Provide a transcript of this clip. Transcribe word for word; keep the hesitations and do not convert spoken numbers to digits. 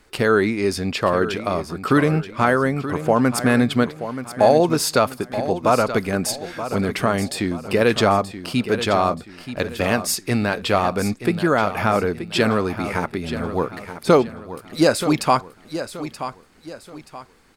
Carrie is in charge Carrie of recruiting, charge hiring, recruiting, performance hiring, management, performance all the stuff that people butt up against when they're trying to get a job, keep a job, advance in that job, and figure out how to generally be happy in their work. So, yes, we talk. Yes, we talk. Yes, we talk.